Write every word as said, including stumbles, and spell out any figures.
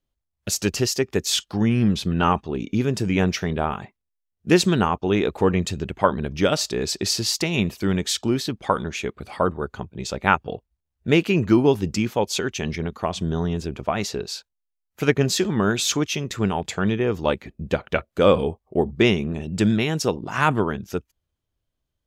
a statistic that screams monopoly even to the untrained eye. This monopoly, according to the Department of Justice, is sustained through an exclusive partnership with hardware companies like Apple, making Google the default search engine across millions of devices. For the consumer, switching to an alternative like DuckDuckGo or Bing demands a labyrinth of